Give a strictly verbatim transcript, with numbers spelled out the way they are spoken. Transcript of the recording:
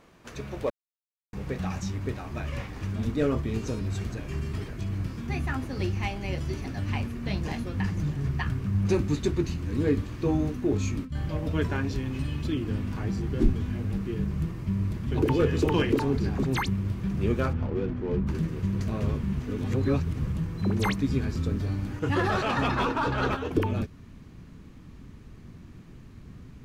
就不管怎么被打击、被打败，你一定要让别人知道你的存在。所以上次离开那个之前的牌子，对你来说打击很大。这不就不停的，因为都过去。那会不会担心自己的牌子跟女朋友那边？哦、不会，不冲突，不冲突，不冲突。你会跟他讨论说，呃，我不要，我毕竟还是专家。好了。